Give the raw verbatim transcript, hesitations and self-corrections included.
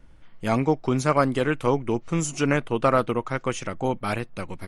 양국 군사관계를 더욱 높은 수준에 도달하도록 할 것이라고 말했다고 밝혔습니다.